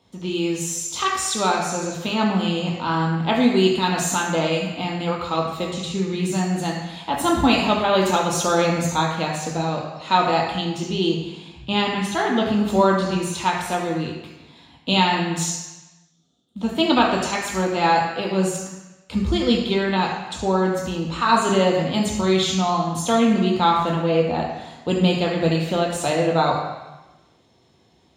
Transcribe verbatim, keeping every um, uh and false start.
these texts to us as a family um, every week on a Sunday, and they were called fifty-two Reasons. And at some point, he'll probably tell the story in this podcast about how that came to be. And I started looking forward to these texts every week. And the thing about the texts were that it was completely geared up towards being positive and inspirational and starting the week off in a way that would make everybody feel excited about